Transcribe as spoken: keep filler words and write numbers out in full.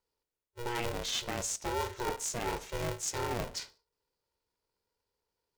Meine Schwester hat sehr viel Zeit.